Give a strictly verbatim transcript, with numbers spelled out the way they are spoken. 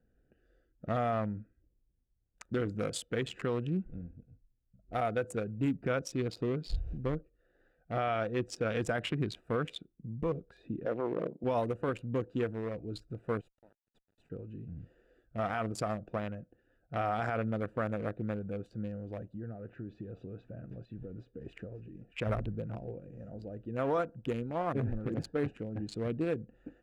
Um, there's the Space Trilogy. Mm-hmm. Uh, that's a deep cut C S Lewis book. Uh, it's uh, it's actually his first book he ever wrote. Well, the first book he ever wrote was the first part of the Space Trilogy, mm. uh, Out of the Silent Planet. Uh, I had another friend that recommended those to me and was like, "You're not a true C S Lewis fan unless you've read the Space Trilogy." Shout out to Ben Holloway. And I was like, you know what? Game on. I'm going to read the Space Trilogy. So I did.